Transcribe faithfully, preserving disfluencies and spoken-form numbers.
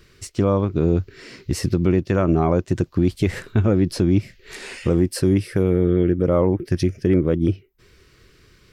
Zjistila, jestli to byly teda nálety takových těch levicových, levicových liberálů, kteří, kterým vadí